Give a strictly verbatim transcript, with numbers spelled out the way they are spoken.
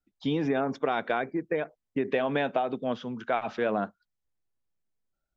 quinze anos para cá que tem, que tem aumentado o consumo de café lá.